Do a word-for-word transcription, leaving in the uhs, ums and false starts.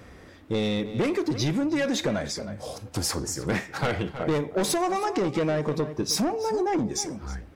えー、勉強って自分でやるしかないですよね。本当にそうですよね。はい、はい。で、教わらなきゃいけないことってそんなにないんですよ。はい。